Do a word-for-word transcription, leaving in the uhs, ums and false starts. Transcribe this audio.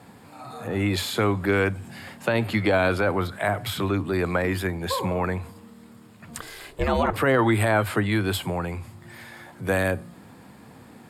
He's so good. Thank you, guys. That was absolutely amazing this morning. You know, what a prayer we have for you this morning, that